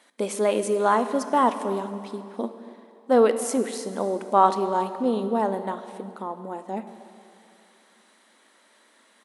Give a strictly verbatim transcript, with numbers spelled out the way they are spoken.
This lazy life is bad for young people, though it suits an old body like me well enough in calm weather.